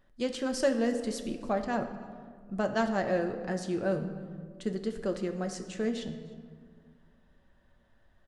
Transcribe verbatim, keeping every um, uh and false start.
Yet you are so loath to speak quite out, but that I owe, as you own, to the difficulty of my situation.